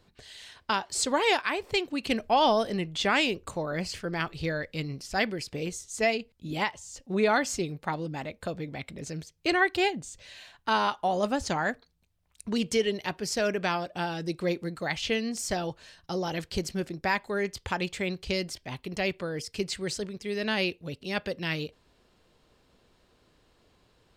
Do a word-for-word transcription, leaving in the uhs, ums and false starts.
Uh, Soraya, I think we can all, in a giant chorus from out here in cyberspace, say, yes, we are seeing problematic coping mechanisms in our kids. Uh, all of us are. We did an episode about uh, the Great Regression. So a lot of kids moving backwards, potty trained kids back in diapers, kids who were sleeping through the night, waking up at night.